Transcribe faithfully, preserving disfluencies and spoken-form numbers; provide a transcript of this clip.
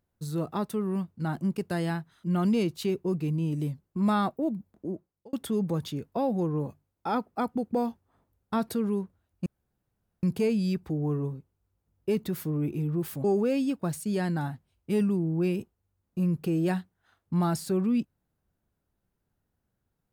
zụ atụrụ na nkịta ya nọ na-eche oge niile. Ma otu ụbọchị ọ hụrụ akpụkpọ atụrụ nke yipụworo etufuru erufu. O wee yikwasị ya na elu uwe nke ya ma soro